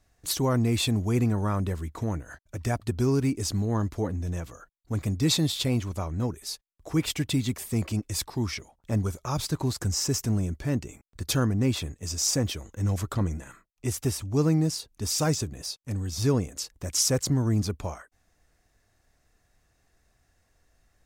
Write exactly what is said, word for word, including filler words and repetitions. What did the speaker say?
To our nation waiting around every corner, adaptability is more important than ever. When conditions change without notice, quick strategic thinking is crucial. And with obstacles consistently impending, determination is essential in overcoming them. It's this willingness, decisiveness, and resilience that sets Marines apart.